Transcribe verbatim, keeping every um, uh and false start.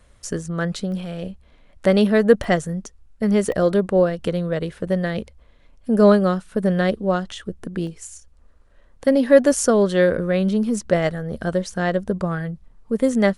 horses munching hay. Then he heard the peasant and his elder boy getting ready for the night, and going off for the night watch with the beasts. Then he heard the soldier arranging his bed on the other side of the barn, with his nephew